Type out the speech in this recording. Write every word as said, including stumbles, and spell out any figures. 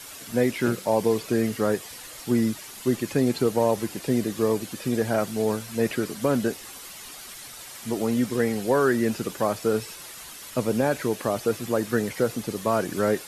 nature, all those things, right? We we continue to evolve, we continue to grow, we continue to have more. Nature is abundant. But when you bring worry into the process of a natural process, it's like bringing stress into the body, right?